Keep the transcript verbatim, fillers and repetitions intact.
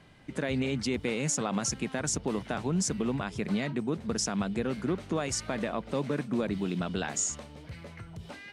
Trainee J P E selama sekitar sepuluh tahun sebelum akhirnya debut bersama girl group Twice pada Oktober dua ribu lima belas.